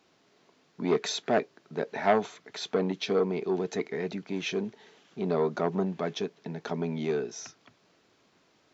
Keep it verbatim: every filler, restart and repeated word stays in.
We expect that health expenditure may overtake education in our government budget in the coming years